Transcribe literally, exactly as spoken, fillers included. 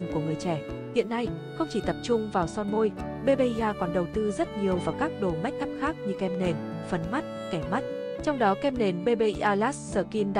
của người trẻ. Hiện nay, không chỉ tập trung vào son môi, bê bê i a còn đầu tư rất nhiều vào các đồ make up khác như kem nền, phấn mắt, kẻ mắt. Trong đó kem nền bê bê i a Lash Skin